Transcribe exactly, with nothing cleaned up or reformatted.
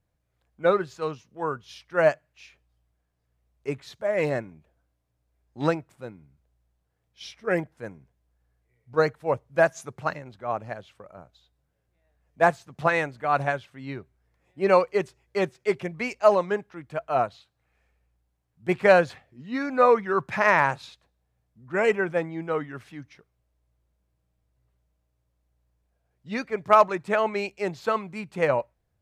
Notice those words: stretch, expand, lengthen, strengthen, break forth. That's the plans God has for us. That's the plans God has for you. You know, it's it's it can be elementary to us because you know your past greater than you know your future. You can probably tell me in some detail